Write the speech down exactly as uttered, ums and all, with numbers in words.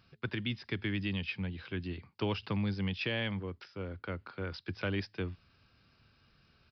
потребительское поведение очень многих людей. То, что мы замечаем, вот как специалисты